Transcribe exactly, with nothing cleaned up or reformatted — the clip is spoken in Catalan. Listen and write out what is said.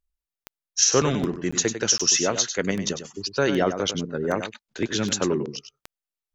Són un grup d'insectes socials que mengen fusta i altres materials rics en cel·lulosa.